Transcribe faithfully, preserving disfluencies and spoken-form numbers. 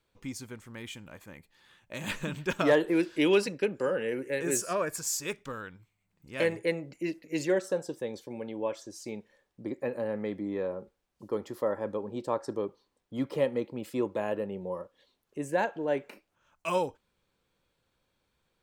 piece of information, I think. And uh, yeah, it was it was a good burn. It, it was, oh, it's a sick burn. Yeah. And and is your sense of things from when you watch this scene, and, and I may be uh, going too far ahead, but when he talks about you can't make me feel bad anymore, is that like? Oh.